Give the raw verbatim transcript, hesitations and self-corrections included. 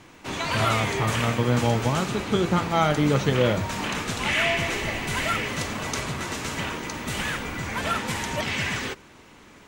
長野部もまずクータンがリードしている。